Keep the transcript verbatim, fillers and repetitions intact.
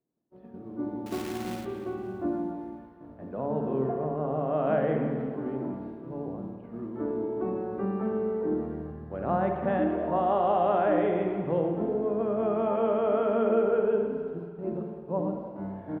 And all the rhymes ring so untrue when I can't find the words to say the thoughts